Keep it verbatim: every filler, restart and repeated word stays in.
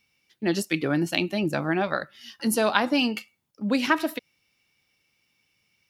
you know, just be doing the same things over and over. And so I think we have to figure